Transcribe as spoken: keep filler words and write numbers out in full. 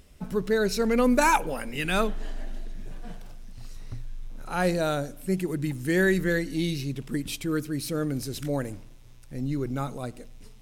prepare a sermon on that one, you know. I uh, think it would be very, very easy to preach two or three sermons this morning, and you would not like it.